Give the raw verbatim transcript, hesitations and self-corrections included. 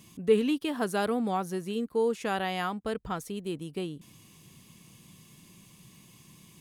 دہلی کے ہزاروں معززین کو شارع عام پر پھانسی دے دی گئی۔